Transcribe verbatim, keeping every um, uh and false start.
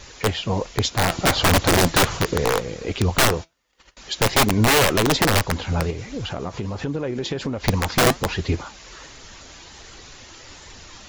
eso está absolutamente eh, equivocado. Es decir, no, la Iglesia no va contra nadie. O sea, la afirmación de la Iglesia es una afirmación positiva.